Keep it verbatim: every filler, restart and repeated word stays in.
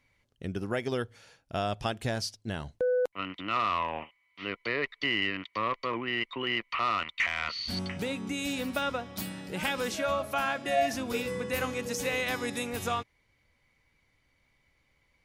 Into the regular uh, podcast now. And now, the Big D and Bubba Weekly Podcast. Big D and Bubba, they have a show five days a week, but they don't get to say everything that's on